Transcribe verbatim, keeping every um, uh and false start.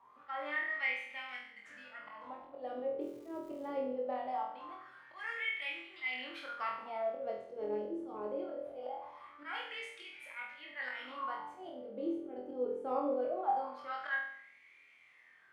கல்யாண வயசு தான் வந்துடுச்சு அண்ட் அது மட்டும் இல்லாமல் டிக்டாக் எல்லாம் இல்லை வேலை அப்படின்னு ஒரு ஒரு ட்ரெண்டிங் லைனையும் சிவகார்த்திகேயன் அவர் வச்சுட்டு வராங்க. ஸோ அதே ஒரு சில நைன்டிஸ் கிட்ஸ் அப்படின்ற லைனையும் வச்சு இந்த பீஸ் படத்தில் ஒரு சாங் வரும். அதுவும் சிவகார்த்தி